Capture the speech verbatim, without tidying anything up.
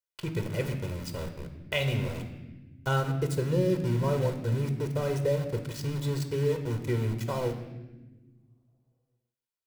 keeping everything inside you. Anyway, um, it's a nerve you might want to anaesthetize them for procedures here or during child